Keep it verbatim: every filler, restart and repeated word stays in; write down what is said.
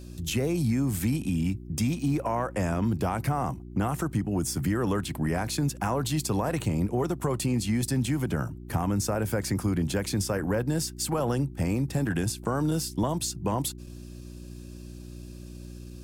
J U V E D E R M dot com. Not for people with severe allergic reactions, allergies to lidocaine, or the proteins used in Juvederm. Common side effects include injection site redness, swelling, pain, tenderness, firmness, lumps, bumps,